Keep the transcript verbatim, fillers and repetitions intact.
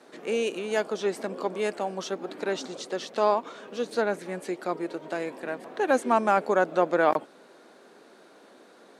I jako, że jestem kobietą, muszę podkreślić też to, że coraz więcej kobiet oddaje krew. Teraz mamy akurat dobry okres.